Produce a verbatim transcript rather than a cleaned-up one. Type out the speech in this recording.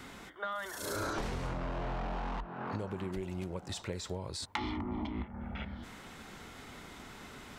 Nine. Nobody really knew what this place was.